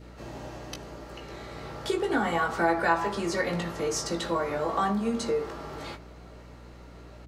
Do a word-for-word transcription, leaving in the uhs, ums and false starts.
Keep an eye out for our graphic user interface tutorial on YouTube.